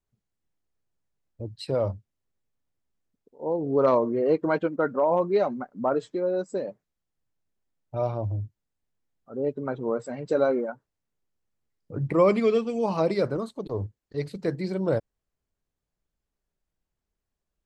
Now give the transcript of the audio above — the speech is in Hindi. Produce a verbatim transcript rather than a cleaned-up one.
अच्छा। वो बुरा हो गया, एक मैच उनका ड्रॉ हो गया मै- बारिश की वजह से। हाँ हाँ हाँ। और एक मैच वो ऐसा ही चला गया। ड्रॉ नहीं होता तो वो हार ही जाता है ना उसको तो। एक सौ तैतीस रन में